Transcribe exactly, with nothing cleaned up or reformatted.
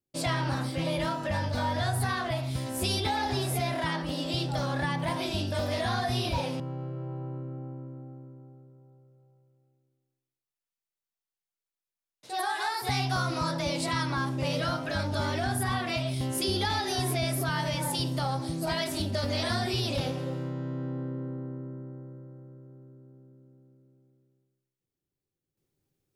Llama, pero pronto lo sabré. Si lo dice rapidito, rap, rapidito te lo diré. Yo no sé cómo te llamas, pero pronto lo sabré. Si lo dices suavecito, suavecito te lo diré.